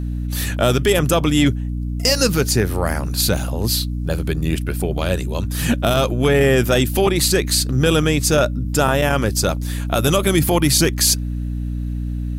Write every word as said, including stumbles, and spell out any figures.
Uh, the B M W innovative round cells, never been used before by anyone, uh, with a forty-six millimeter diameter. Uh, they're not going to be forty-six